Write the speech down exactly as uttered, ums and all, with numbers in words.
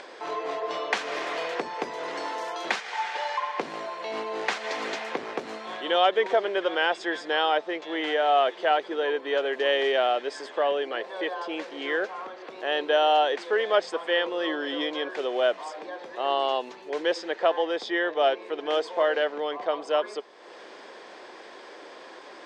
You know, I've been coming to the Masters now. I think we uh, calculated the other day, uh, this is probably my fifteenth year. And uh, it's pretty much the family reunion for the Webbs. Um, we're missing a couple this year, but for the most part, everyone comes up. So